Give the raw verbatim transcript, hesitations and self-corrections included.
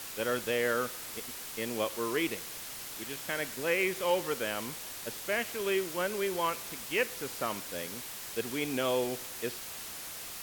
that are there in what we're reading. We just kind of glaze over them, especially when we want to get to something that we know is